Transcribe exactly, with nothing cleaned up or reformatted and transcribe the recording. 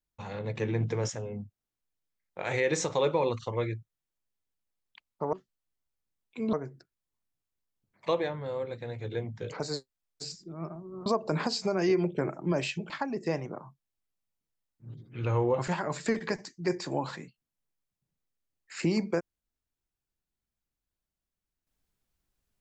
انا كلمت مثلا، هي لسه طالبة ولا اتخرجت؟ طبعا. درجة. طب يا عم اقول لك انا كلمت. حاسس بالظبط، انا حاسس ان انا ايه، ممكن ماشي، ممكن حل تاني بقى. اللي او هو. في ح- او في فكره جت جت في مخي. في